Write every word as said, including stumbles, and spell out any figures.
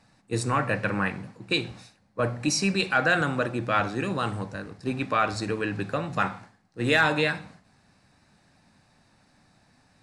is not determined. Okay, but किसी भी other number की पावर जीरो वन होता है तो थ्री की power zero will become one. तो ये आ गया.